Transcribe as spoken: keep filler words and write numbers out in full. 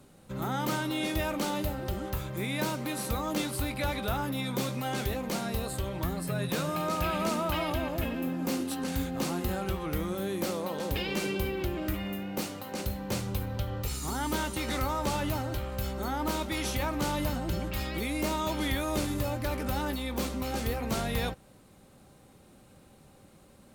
Она неверная и от бессонницы когда-нибудь, наверное, с ума сойдет. А я люблю ее. Она тигровая, она пещерная, и я убью ее когда-нибудь, наверное.